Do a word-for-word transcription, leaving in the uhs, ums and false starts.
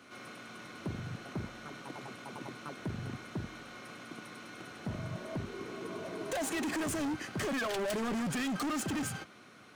助けてください。彼らは我々を全員殺す気です。